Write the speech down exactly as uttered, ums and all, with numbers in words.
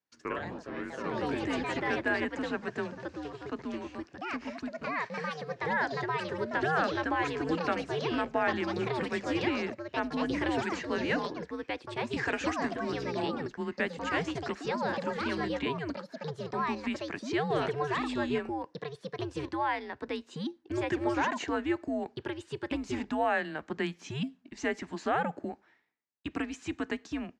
Да, я тоже об этом подумала. Да, потому что вот там на Бали мы проводили, там был один живой человек, и хорошо, что это было, было пять участников, трехдневный тренинг, он был весь про тело. Ты можешь человеку индивидуально подойти, ну, ты можешь человеку и провести по индивидуально подойти, взять его за руку и провести по таким